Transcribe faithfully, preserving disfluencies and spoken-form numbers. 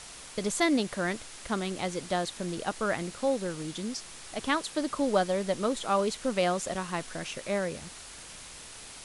The descending current, coming as it does from the upper and colder regions, accounts for the cool weather that most always prevails at a high-pressure area.